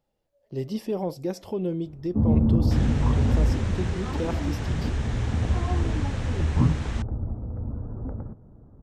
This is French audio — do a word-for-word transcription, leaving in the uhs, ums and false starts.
Les différences gastronomiques dépendent aussi de principes techniques et artistiques.